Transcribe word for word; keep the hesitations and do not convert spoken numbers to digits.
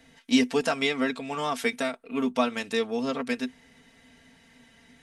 Y después también ver cómo nos afecta grupalmente. Vos de repente